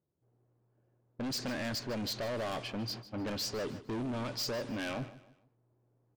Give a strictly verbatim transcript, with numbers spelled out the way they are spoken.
I'm just going to ask about installed options. I'm going to select Do Not Set Now.